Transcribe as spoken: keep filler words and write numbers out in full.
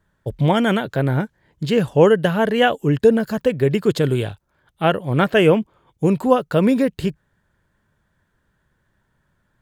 ᱚᱯᱚᱢᱟᱱ ᱟᱱᱟᱜ ᱠᱟᱱᱟ ᱡᱮ ᱦᱚᱲ ᱰᱟᱦᱟᱨ ᱨᱮᱭᱟᱜ ᱩᱞᱴᱟᱹ ᱱᱟᱠᱷᱟᱛᱮ ᱜᱟᱹᱰᱤ ᱠᱚ ᱪᱟᱹᱞᱩᱭᱟ ᱟᱨ ᱚᱱᱟ ᱛᱟᱭᱚᱢ ᱩᱱᱠᱩᱣᱟᱜ ᱠᱟᱹᱢᱤ ᱜᱮ ᱴᱷᱤᱠ